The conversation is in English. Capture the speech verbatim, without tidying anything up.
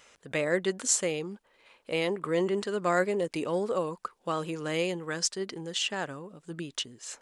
The bear did the same, and grinned into the bargain at the old oak while he lay and rested in the shadow of the beeches.